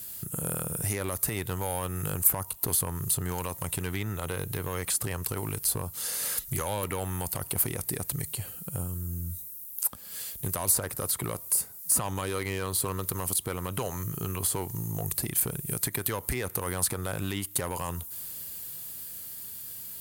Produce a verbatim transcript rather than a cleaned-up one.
eh, hela tiden var en, en faktor som, som gjorde att man kunde vinna. Det, det var extremt roligt. Så ja, de och tacka för jätte, jättemycket. Um, det är inte alls säkert att det skulle varit samma Jörgen Jönsson om inte man fått spela med dem under så lång tid. För jag tycker att jag och Peter var ganska lika varann